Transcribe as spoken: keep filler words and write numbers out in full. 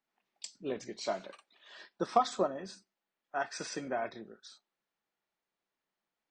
Let's get started. The first one is accessing the attributes.